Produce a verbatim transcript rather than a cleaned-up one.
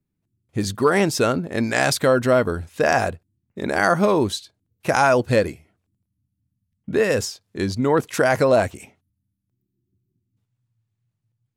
his grandson and NASCAR driver Thad, and our host, Kyle Petty. This is North Trackalacky.